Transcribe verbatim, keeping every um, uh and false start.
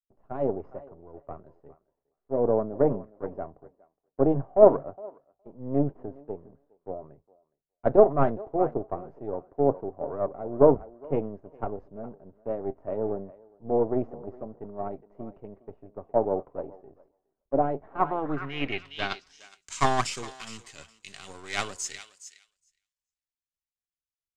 entirely second-world fantasy. Frodo and the Ring, for example. But in horror, it neuters things for me. I don't mind portal fantasy or portal horror. I love King's The Talisman and Fairy Tale, and more recently something like T. Kingfisher's The Hollow Places. But I have always needed that partial anchor in our reality.